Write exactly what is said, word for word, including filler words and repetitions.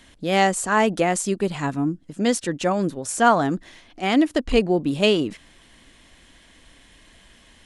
Yes, I guess you could have him, if Mister Jones will sell him, and if the pig will behave.